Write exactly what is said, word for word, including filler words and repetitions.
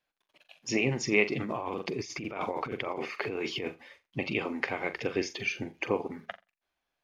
Sehenswert im Ort ist die barocke Dorfkirche mit ihrem charakteristischen Turm.